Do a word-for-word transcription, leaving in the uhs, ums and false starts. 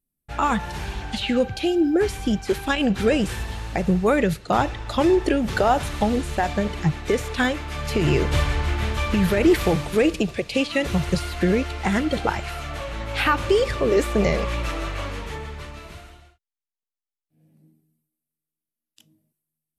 art, that you obtain mercy to find grace by the word of God coming through God's own servant at this time to you. Be ready for great impartation of the Spirit and life. Happy listening.